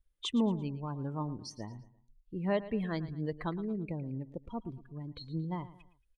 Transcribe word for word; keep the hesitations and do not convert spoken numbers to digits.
Each morning while Laurent was there, he heard behind him the coming and going of the public who entered and left,